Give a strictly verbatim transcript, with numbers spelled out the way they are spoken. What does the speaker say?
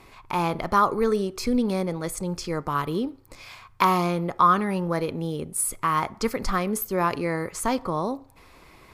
and about really tuning in and listening to your body and honoring what it needs at different times throughout your cycle.